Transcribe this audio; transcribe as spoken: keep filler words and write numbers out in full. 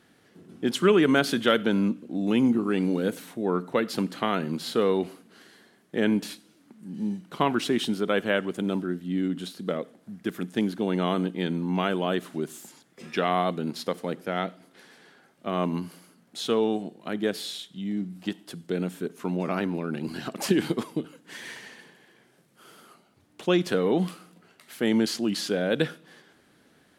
It's really a message I've been lingering with for quite some time. So, and conversations that I've had with a number of you just about different things going on in my life with job and stuff like that. Um, so I guess you get to benefit from what I'm learning now too. Plato famously said,